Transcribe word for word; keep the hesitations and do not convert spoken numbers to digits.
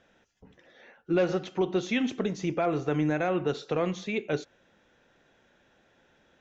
Les explotacions principals de mineral d'estronci es